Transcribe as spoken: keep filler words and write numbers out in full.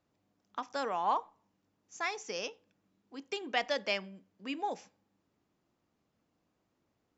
after all science say we think better than we move